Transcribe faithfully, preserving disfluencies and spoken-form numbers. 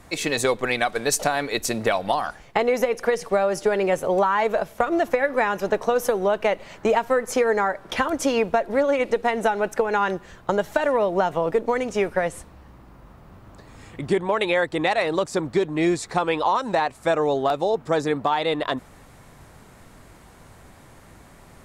Is opening up, and this time it's in Del Mar. And News eight's Chris Groh is joining us live from the fairgrounds with a closer look at the efforts here in our county, but really it depends on what's going on on the federal level. Good morning to you, Chris. Good morning, Eric and Netta. And look, some good news coming on that federal level. President Biden